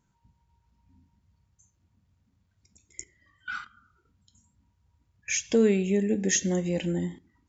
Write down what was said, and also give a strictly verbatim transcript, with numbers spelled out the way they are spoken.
что ее любишь наверное